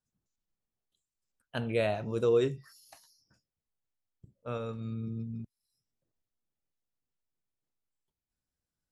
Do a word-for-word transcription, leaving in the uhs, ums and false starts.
Ăn gà buổi tối. Ờm,